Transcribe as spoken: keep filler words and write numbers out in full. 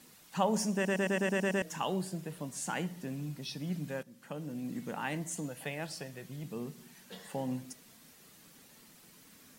Tausende, Tausende von Seiten geschrieben werden können über einzelne Verse in der Bibel von